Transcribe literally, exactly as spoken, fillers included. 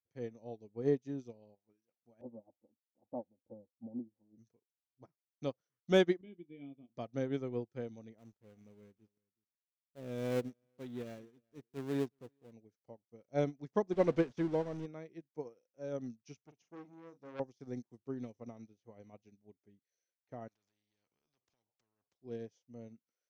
paying all the wages or whatever. I doubt they pay money for it. But, well, no, maybe maybe they are that bad. Maybe they will pay money and pay them the wages. Um, but yeah, it, it's a real tough one with Pogba. Um, we've probably gone a bit too long on United, but um, just between here, they're obviously linked with Bruno Fernandes, who I imagine would be kind of the, uh, the Pogba replacement.